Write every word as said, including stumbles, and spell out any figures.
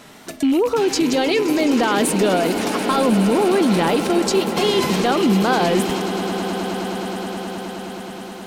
ମୁଁ ହେଉଛି ଜଣେ ବିନ୍ଦାସ୍ गर्ल ଆଉ ମୋ ଲାଇଫ୍ ହେଉଛି एकदम मस्त।